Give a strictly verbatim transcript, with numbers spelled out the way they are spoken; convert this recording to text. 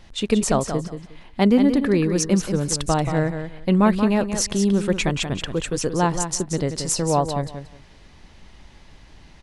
She consulted, and in a degree was influenced by her in marking out the scheme of retrenchment which was at last submitted to Sir Walter.